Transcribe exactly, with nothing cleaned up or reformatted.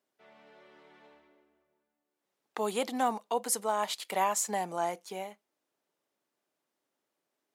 Po jednom obzvlášť krásném létě